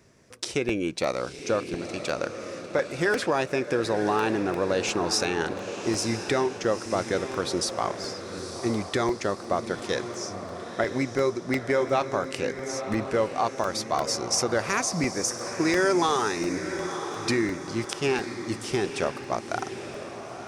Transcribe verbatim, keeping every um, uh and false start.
kidding each other, joking with each other. But here's where I think there's a line in the relational sand, is you don't joke about the other person's spouse, and you don't joke about their kids, right? We build, we build up our kids, we build up our spouses. So there has to be this clear line, dude, you can't, you can't joke about that.